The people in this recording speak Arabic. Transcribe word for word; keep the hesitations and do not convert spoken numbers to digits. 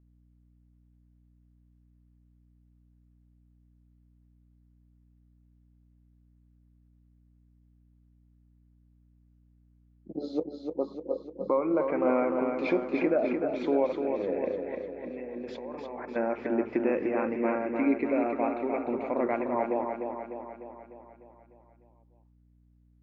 بالظبط. بقول لك انا كنت شفت كده البوم صور ل- ل- لصورنا واحنا في الابتدائي، يعني ما تيجي كده ابعتهولك ونتفرج عليه مع بعض.